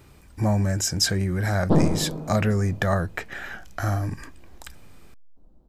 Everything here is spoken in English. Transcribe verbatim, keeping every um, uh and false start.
moments, and so you would have these utterly dark um,